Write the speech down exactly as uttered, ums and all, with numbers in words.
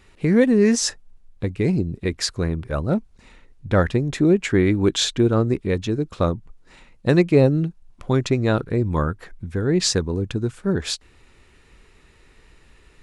"Here it is!" again exclaimed Ella, darting to a tree which stood on the edge of the clump, and again pointing out a mark very similar to the first.